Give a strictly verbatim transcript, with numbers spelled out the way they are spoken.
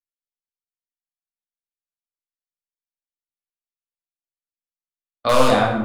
اه يا عم،